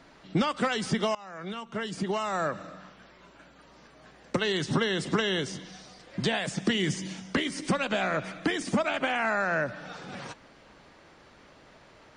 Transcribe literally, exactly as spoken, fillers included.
No crazy war, no crazy war. Please, please, please. Yes, peace. Peace forever. Peace forever.